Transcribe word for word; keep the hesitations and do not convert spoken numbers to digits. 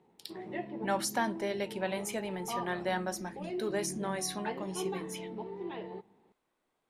No obstante, la equivalencia dimensional de ambas magnitudes no es una coincidencia.